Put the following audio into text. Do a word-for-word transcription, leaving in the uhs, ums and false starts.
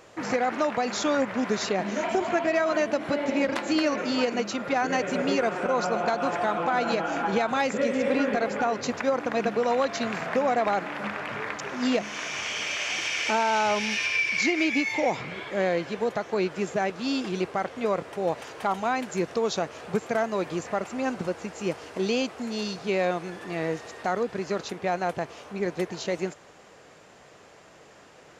Все равно большое будущее. Собственно говоря, он это подтвердил и на чемпионате мира в прошлом году в компании ямайских спринтеров стал четвертым. Это было очень здорово. И э, Джимми Вико, э, его такой визави или партнер по команде, тоже быстроногий спортсмен, двадцатилетний, э, э, второй призер чемпионата мира две тысячи одиннадцатого.